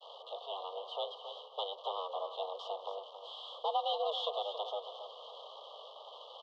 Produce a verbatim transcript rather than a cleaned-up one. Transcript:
Köszönöm, úgyhogy mennyit tovább arra kérem szépen. Na de végül is sikerült a fog.